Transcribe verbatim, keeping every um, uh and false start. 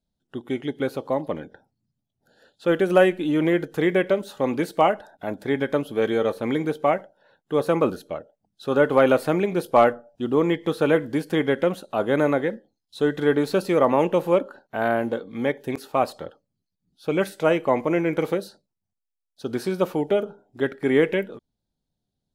to quickly place a component. So it is like you need three datums from this part and three datums where you are assembling this part to assemble this part. So that while assembling this part, you don't need to select these three datums again and again. So it reduces your amount of work and make things faster. So let's try component interface. So this is the footer get created.